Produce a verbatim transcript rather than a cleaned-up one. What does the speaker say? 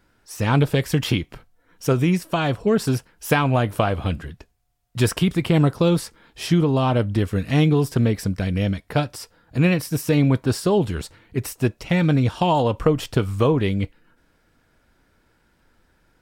Sound effects are cheap, so these five horses sound like five hundred. Just keep the camera close, shoot a lot of different angles to make some dynamic cuts, and then it's the same with the soldiers. It's the Tammany Hall approach to voting.